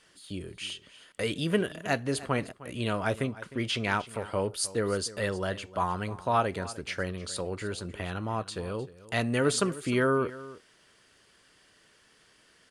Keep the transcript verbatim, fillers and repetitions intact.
huge. Even at this point, you know, I think reaching out for hopes, there was a alleged bombing plot against the training soldiers in Panama too. And there was some fear